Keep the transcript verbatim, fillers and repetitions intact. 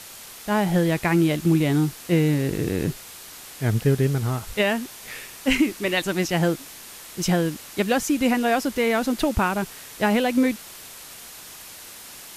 der havde jeg gang i alt muligt andet. Øh... Jamen, det er jo det, man har. Ja, men altså, hvis jeg havde... Hvis jeg, havde, jeg vil også sige, det handler jo også, det er også om to parter. Jeg har heller ikke mødt